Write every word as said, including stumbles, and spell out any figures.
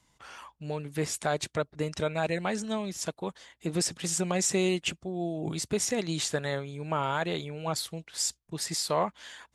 uma universidade para poder entrar na área, mas não, isso sacou? E você precisa mais ser, tipo, especialista, né, em uma área, em um assunto s- por si só,